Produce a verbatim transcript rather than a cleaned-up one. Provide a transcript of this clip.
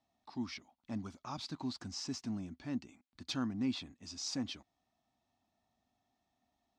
crucial, and with obstacles consistently impending, determination is essential.